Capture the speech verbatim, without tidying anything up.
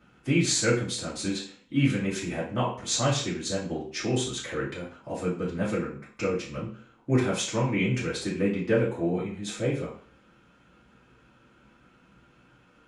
These circumstances, even if he had not precisely resembled Chaucer's character of a benevolent clergyman, would have strongly interested Lady Delacour in his favour.